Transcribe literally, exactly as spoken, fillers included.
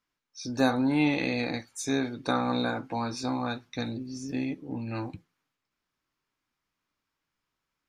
Ce dernier est actif dans la boisson alcoolisée ou non.